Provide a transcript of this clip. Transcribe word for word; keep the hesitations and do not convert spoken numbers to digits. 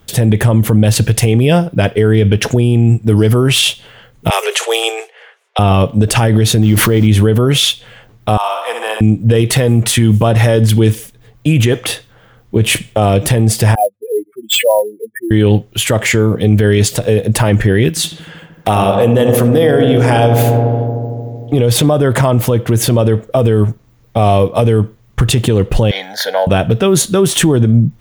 tend to come from Mesopotamia, that area between the rivers, uh, between uh, the Tigris and the Euphrates rivers. Uh, and then they tend to butt heads with Egypt, which uh, tends to have a pretty strong imperial structure in various t- time periods. Uh, and then from there, you have, you know, some other conflict with some other other uh, other particular planes and all that. But those those two are the